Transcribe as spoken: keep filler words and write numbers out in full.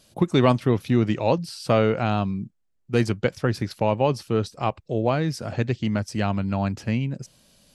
quickly run through a few of the odds. So um, these are Bet three sixty-five odds. First up, always, uh, Hideki Matsuyama nineteen,